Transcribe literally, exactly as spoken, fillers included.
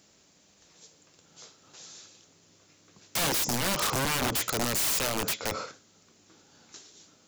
песня ах мамочка на саночках.